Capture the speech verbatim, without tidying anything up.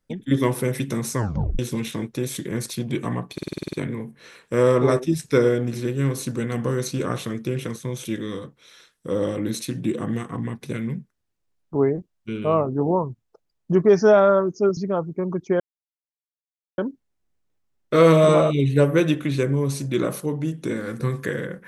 Les enfants fit ensemble. Ils ont chanté sur un style de Amapiano. Euh, Ouais. L'artiste euh, nigérien aussi, Burna Boy aussi, a chanté une chanson sur euh, euh, le style de Ama, Amapiano. Oui. Et Ah, je vois. Du coup, c'est euh, c'est la musique africaine que tu aimes? Euh, J'avais dit que j'aimais aussi de l'afrobeat, euh, donc euh,